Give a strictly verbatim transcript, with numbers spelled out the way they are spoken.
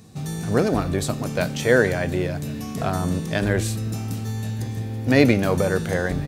I really want to do something with that cherry idea, um, and there's maybe no better pairing.